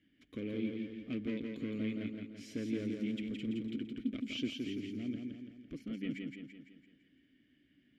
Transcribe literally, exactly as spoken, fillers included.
kolei albo kolejna seria zdjęć pociągu, który chyba wszyscy już znamy. Postanowiłem się